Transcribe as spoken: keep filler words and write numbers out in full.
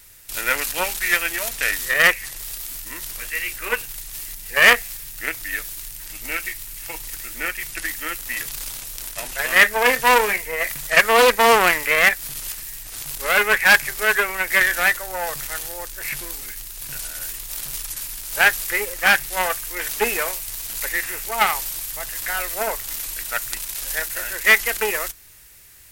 And there was more beer in your day. Yes. Hmm? Was it good? Yes. Good beer. It was noted, it was noted to be good beer. I'm and every volunteer, every volunteer, we always had to go down and get a drink of water and water the school. Uh, that, be, that water was beer, but it was warm, what it's called water. Exactly. And if it was in the beer,